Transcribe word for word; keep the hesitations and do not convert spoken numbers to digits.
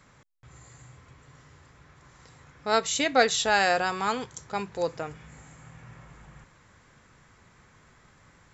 вообще большая роман компота